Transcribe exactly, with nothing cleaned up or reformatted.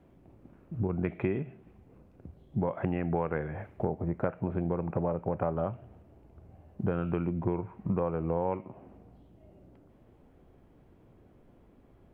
boo ndékkee boo añee boo reere kooku ci kàttanu suñ borom tabaraka wa taala dana dolli góor doole lool